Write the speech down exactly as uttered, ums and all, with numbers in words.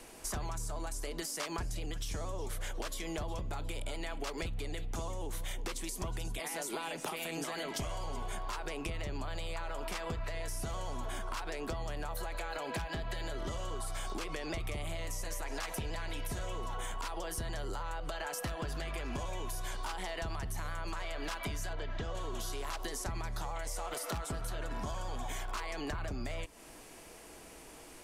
Sell my soul, I stayed the same, my team the truth. What you know about getting that work, making it poof? Bitch, we smoking gas, a lot of kings in the room. I've been getting money, I don't care what they assume. I've been going off like I don't got nothing to lose. We've been making hits since like nineteen ninety-two. I wasn't alive, but I still was making moves. Ahead of my time, I am not these other dudes. She hopped inside my car and saw the stars, went to the moon. I am not a maid.